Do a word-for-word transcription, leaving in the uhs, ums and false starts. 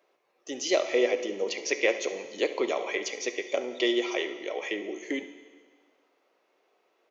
電子遊戲係電腦程式嘅一種，而一個遊戲程式嘅根基係遊戲迴圈。